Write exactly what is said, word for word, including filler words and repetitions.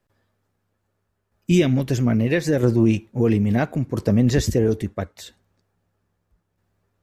Hi ha moltes maneres de reduir o eliminar comportaments estereotipats.